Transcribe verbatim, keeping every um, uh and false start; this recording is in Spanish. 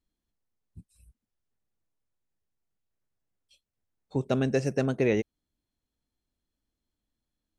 Justamente ese tema quería llegar.